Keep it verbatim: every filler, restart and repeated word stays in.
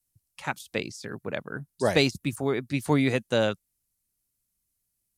cap space or whatever right. space before before you hit the